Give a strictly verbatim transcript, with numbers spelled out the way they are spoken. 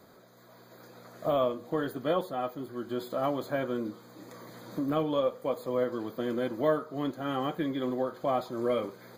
Uh, whereas the bell siphons were just, I was having no luck whatsoever with them. They'd work one time. I couldn't get them to work twice in a row.